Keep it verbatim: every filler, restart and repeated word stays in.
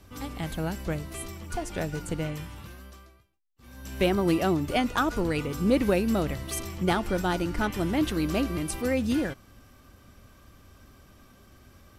and anti-lock brakes. Test drive it today. Family owned and operated Midway Motors, now providing complimentary maintenance for a year.